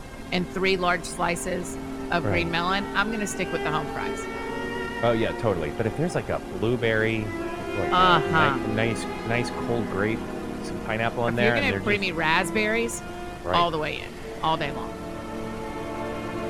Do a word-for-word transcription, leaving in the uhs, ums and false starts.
and three large slices of right. green melon, I'm going to stick with the home fries. Oh, yeah, totally. But if there's like a blueberry, like uh-huh. a nice, nice cold grape, some pineapple in if there. If you're going to bring just... me raspberries, right. all the way in, all day long.